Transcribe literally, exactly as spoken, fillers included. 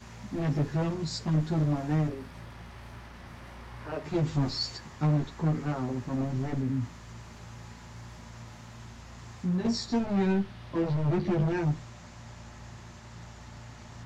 Met de glans van Tourmalet haak je vast aan het koraal van mijn ribben. Nestel je als een witte raaf